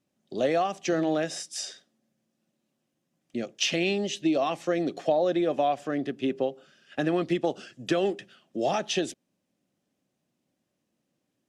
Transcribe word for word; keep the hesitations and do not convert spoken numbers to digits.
lay off journalists, you know, change the offering, the quality of offering to people. And then when people don't watch as